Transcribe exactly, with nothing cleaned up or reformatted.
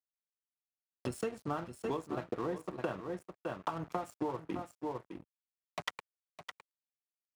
The salesman was like the rest of them, untrustworthy.